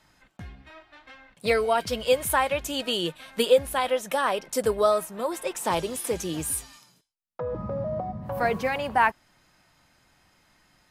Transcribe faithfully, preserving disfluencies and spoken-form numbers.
You're watching Insider T V, the insider's guide to the world's most exciting cities. For a journey back